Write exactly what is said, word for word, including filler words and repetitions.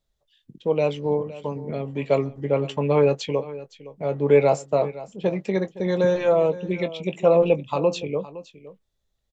চলে আসবো। সন- আহ, বিকাল বিকাল সন্ধ্যা হয়ে যাচ্ছিল, আহ, দূরের রাস্তা। তো সেদিক থেকে দেখতে গেলে আহ, একটু ক্রিকেট ক্রিকেট খেলা হলে ভালো ছিল।